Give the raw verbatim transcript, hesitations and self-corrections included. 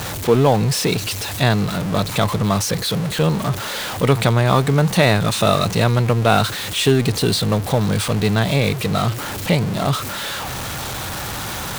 på lång sikt än vad kanske de här sexhundra kronorna. Och då kan man ju argumentera för att ja, men de där tjugo tusen de kommer ju från dina egna pengar.